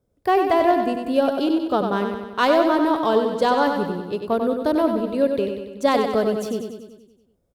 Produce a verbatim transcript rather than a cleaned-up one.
କାଏଦାର ଦ୍ୱିତୀୟ in command Ayman all Zawahiri ଏକ ନୂତନ ଭିଡିଓ ଟେପ୍ ଜାରି କରିଛି।